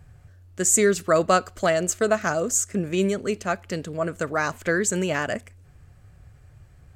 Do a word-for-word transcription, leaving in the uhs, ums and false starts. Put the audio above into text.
The Sears Roebuck plans for the house, conveniently tucked into one of the rafters in the attic.